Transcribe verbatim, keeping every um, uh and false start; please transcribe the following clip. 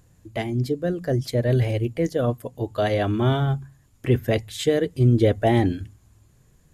Tangible cultural heritage of Okayama Prefecture in Japan.